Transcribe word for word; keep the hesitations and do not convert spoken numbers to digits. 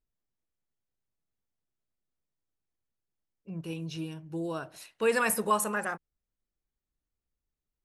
Entendi. Boa. Pois é, mas tu gosta mais da